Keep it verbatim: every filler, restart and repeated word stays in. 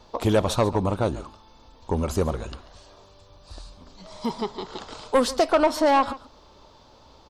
¿Qué le ha pasado con Margallo? Con García Margallo. ¿Usted conoce a